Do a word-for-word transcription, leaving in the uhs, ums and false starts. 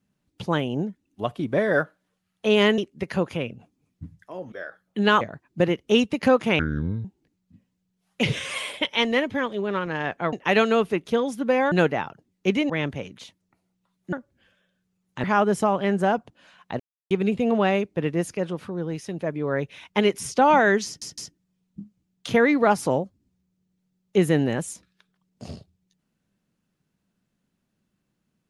plane. Lucky bear. And the cocaine. Oh, bear. Not bear, but it ate the cocaine. And then apparently went on a, a, I don't know if it kills the bear. No doubt. It didn't rampage. How this all ends up, I don't give anything away, but it is scheduled for release in February. And it stars Kerry Russell is in this.